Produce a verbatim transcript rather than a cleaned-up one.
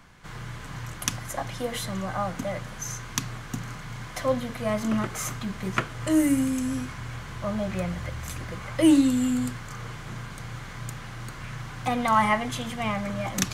It's up here somewhere. Oh, there it is. Told you guys I'm not stupid. Ooh. Well, maybe I'm a bit stupid. Ooh. And no, I haven't changed my armor yet.